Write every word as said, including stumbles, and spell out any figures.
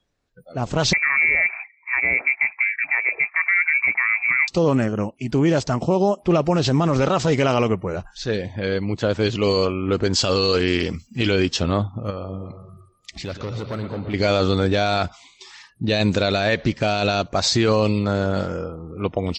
La frase... todo negro y tu vida está en juego, tú la pones en manos de Rafa y que él haga lo que pueda. Sí, eh, muchas veces lo, lo he pensado y, y lo he dicho, ¿no? Uh, si las cosas se ponen complicadas, donde ya, ya entra la épica, la pasión, uh, lo pongo en